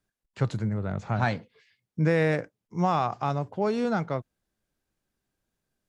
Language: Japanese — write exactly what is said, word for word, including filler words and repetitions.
共通点でございます。はい。はい、で、まあ、あのこういうなんか